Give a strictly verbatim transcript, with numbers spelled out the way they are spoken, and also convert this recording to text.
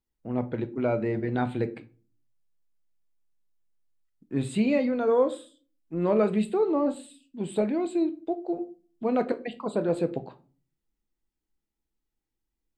una película de Ben Affleck. Eh, sí, hay una dos. ¿No la has visto? No, es- pues salió hace poco. Bueno, acá en México salió hace poco.